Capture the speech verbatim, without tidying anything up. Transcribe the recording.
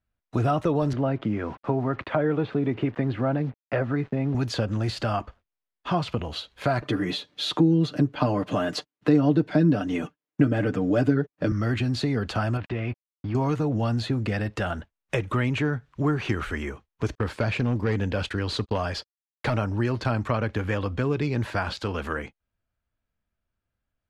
Without the ones like you, who work tirelessly to keep things running, everything would suddenly stop. Hospitals, factories, schools, and power plants, they all depend on you. No matter the weather, emergency, or time of day, you're the ones who get it done. At Grainger, we're here for you with professional-grade industrial supplies. Count on real-time product availability and fast delivery.